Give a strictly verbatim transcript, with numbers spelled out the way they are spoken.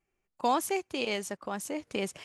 Com certeza, com certeza.